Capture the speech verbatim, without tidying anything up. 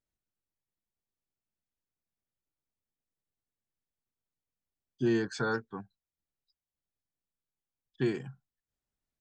Sí, exacto. Sí.